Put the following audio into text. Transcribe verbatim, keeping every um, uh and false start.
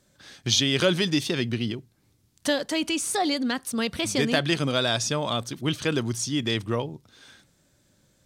J'ai relevé le défi avec brio. T'as, t'as été solide, Matt. Tu m'as impressionné. D'établir une relation entre Wilfred Leboutillier et Dave Grohl.